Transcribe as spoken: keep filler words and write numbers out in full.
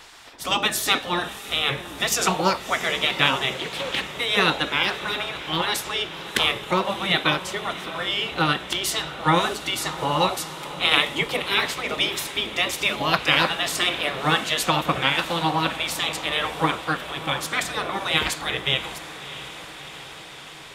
It's a little bit simpler, and this is a lot quicker to get down in. You can get the, uh, the math running, honestly, in probably about two or three uh, decent runs, decent logs, and you can actually leave speed density locked down in this thing and run just off of math on a lot of these things, and it'll run perfectly fine, especially on normally aspirated vehicles.